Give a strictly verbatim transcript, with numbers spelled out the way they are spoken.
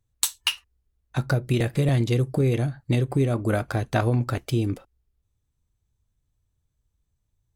Akapiira k'erangi erikwera n'erikwiragura kataho omu katimba.